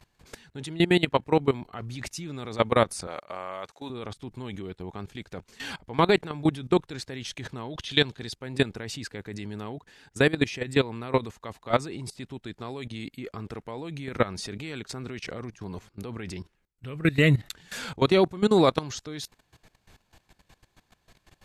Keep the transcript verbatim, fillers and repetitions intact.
Но, тем не менее, попробуем объективно разобраться, откуда растут ноги у этого конфликта. Помогать нам будет доктор исторических наук, член-корреспондент Российской академии наук, заведующий отделом народов Кавказа Института этнологии и антропологии РАН Сергей Александрович Арутюнов. Добрый день. Добрый день. Вот я упомянул о том, что